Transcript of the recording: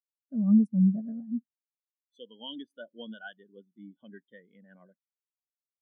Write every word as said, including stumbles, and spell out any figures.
The longest one you've ever run? So the longest that one that I did was the one hundred K in Antarctica.